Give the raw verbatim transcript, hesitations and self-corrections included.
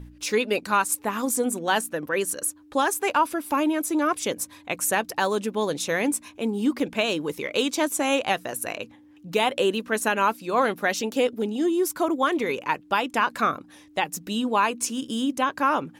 Treatment costs thousands less than braces. Plus, they offer financing options, accept eligible insurance, and you can pay with your H S A F S A. Get eighty percent off your impression kit when you use code WONDERY at byte dot com. That's B Y T E dot com.